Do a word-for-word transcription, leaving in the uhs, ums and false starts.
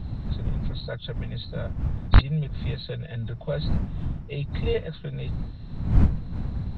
as an infrastructure minister, Jean McPherson, and request a clear explanation